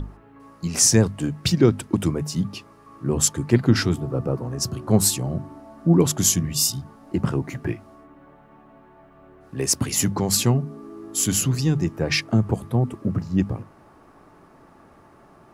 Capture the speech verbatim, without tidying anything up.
Il sert de pilote automatique lorsque quelque chose ne va pas dans l'esprit conscient ou lorsque celui-ci est préoccupé. L'esprit subconscient se souvient des tâches importantes oubliées par